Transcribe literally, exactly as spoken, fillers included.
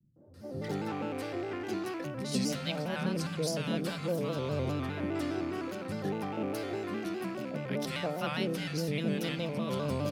Chasing clouds and I'm stuck on the floor. I can't fight this feeling anymore.